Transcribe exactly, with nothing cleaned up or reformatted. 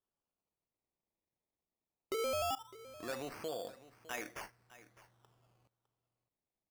Level four, out.